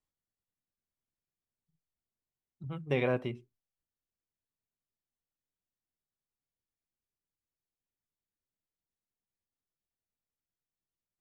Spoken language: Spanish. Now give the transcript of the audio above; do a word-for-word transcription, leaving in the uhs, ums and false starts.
Ujú, de gratis.